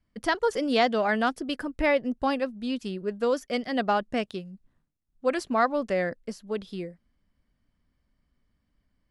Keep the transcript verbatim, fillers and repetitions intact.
The temples in Yedo are not to be compared in point of beauty with those in and about Peking. What is marble there is wood here.